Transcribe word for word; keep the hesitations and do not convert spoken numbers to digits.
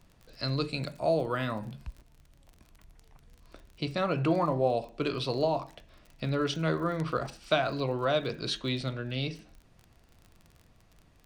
and looking all around. He found a door in a wall, but it was locked, and there was no room for a fat little rabbit to squeeze underneath.